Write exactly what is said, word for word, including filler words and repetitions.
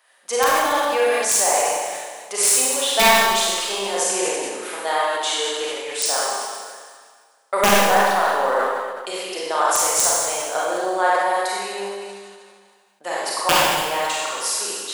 Did I not hear him say, distinguish that which the king has given you from that which you have given yourself? Or rather, let my lord, if he did not say something a little like that to you, that is quite theatrical speech.